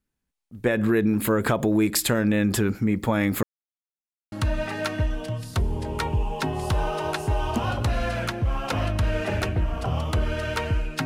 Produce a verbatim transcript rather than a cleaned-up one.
bedridden for a couple weeks turned into me playing for.